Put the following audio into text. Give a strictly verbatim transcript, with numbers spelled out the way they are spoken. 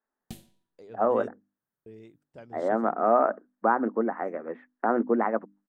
أي أغنية، أول. وبتعمل أيام الشغل. آه، باعمل كل حاجة يا باشا، باعمل كل حاجة في